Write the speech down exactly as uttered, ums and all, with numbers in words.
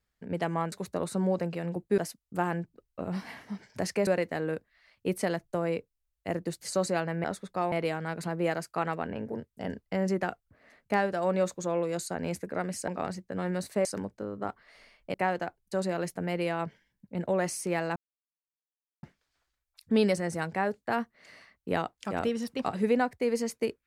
mitä mä oon keskustelussa muutenkin on niin kuin pyörässä vähän äh, tässä pyöritellyt itselle toi erityisesti sosiaalinen media, joskus media on aika sellainen vieras kanava, niin kuin en, en sitä käytä, on joskus ollut jossain Instagramissa, jonka on sitten noin myös Facebookissa, mutta tota, en käytä sosiaalista mediaa, en ole siellä. Minne sen sijaan käyttää. Ja, aktiivisesti? Ja hyvin aktiivisesti